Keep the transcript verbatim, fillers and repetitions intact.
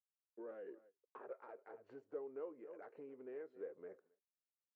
Right. I, I, I just don't know yet. I can't even answer that, man.